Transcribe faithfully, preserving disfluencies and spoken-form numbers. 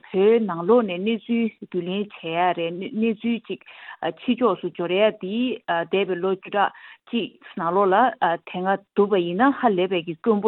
pe nanglo ne nizu dulin cheare nizu chik chijo su jorea di debe lo juda chi snalo la tenga dubai na halebe gi